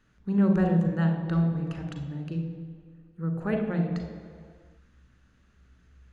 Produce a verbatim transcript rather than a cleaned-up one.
We know better than that, don't we, Captain Maggie? You are quite right.